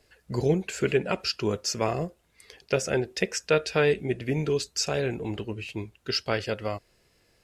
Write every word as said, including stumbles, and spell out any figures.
Grund für den Absturz war, dass eine Textdatei mit Windows-Zeilenumbrüchen gespeichert war.